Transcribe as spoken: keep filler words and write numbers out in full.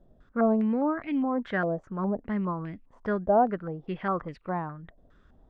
Growing more and more jealous moment by moment, still doggedly he held his ground.